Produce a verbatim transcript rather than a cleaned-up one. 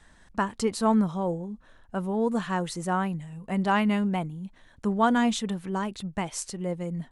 But it's on the whole, of all the houses I know, and I know many, the one I should have liked best to live in.